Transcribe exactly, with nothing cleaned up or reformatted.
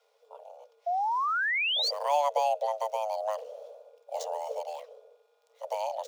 Desarráigate y plántate en el mar. Yo os obedecería. Fíjate, ¿eh? Los